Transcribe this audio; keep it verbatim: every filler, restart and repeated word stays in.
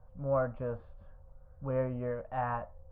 more just where you're at